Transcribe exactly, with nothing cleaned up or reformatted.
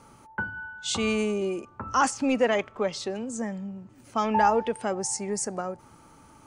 She asked me the right questions and found out if I was serious about